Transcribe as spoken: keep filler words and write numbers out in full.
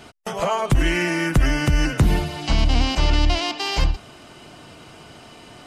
حبيبي